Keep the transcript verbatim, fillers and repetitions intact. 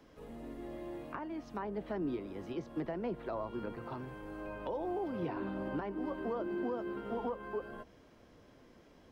Alles meine Familie. Sie ist mit der Mayflower rübergekommen. Oh ja, mein Ur, Ur, Ur, Ur, Ur, Ur.